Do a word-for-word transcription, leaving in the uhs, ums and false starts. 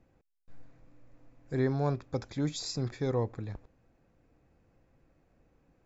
ремонт под ключ в симферополе